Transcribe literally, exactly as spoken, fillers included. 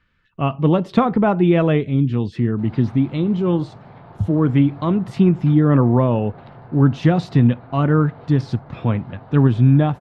Uh, but let's talk about the L A Angels here, because the Angels, for the umpteenth year in a row, were just an utter disappointment. There was nothing